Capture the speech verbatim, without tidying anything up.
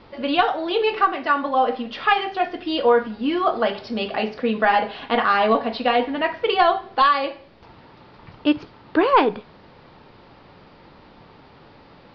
the video. Leave me a comment down below if you try this recipe or if you like to make ice cream bread, and I will catch you guys in the next video. Bye! It's bread!